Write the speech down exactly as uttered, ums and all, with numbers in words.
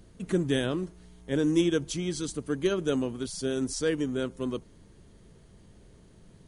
condemned and in need of Jesus to forgive them of their sins, saving them from the